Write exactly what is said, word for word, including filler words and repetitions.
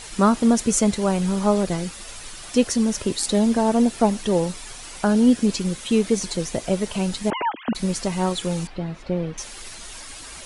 Martha must be sent away on her holiday. Dixon must keep stern guard on the front door, only admitting the few visitors that ever came to the to Mister Howell's room downstairs.